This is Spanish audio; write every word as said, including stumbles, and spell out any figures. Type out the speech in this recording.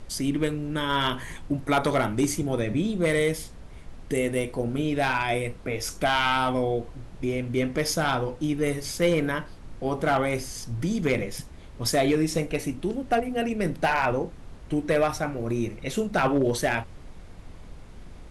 sirven una, un plato grandísimo de víveres, de, de comida, eh, pescado, bien, bien pesado, y de cena otra vez víveres. O sea, ellos dicen que si tú no estás bien alimentado, tú te vas a morir. Es un tabú, o sea,